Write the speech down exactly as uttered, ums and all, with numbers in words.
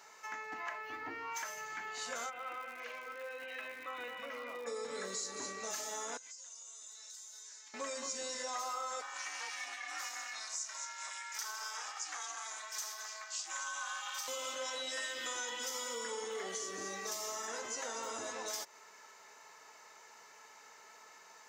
मुझे याद मधुर सुना जाना